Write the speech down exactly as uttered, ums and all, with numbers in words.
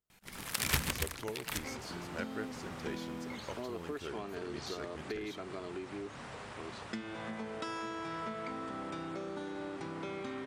Sectoral pieces use map representations and optimal encoding. Well, the first one is uh, Babe, I'm Gonna Leave You.